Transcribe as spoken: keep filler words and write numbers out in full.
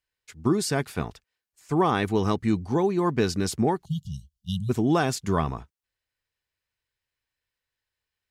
Bruce Eckfeldt. Thrive will help you grow your business more quickly and with less drama.